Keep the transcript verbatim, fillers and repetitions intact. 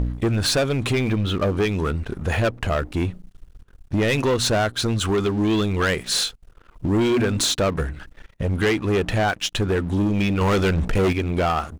In the seven kingdoms of England, the Heptarchy, the Anglo-Saxons were the ruling race, rude and stubborn, and greatly attached to their gloomy northern pagan gods.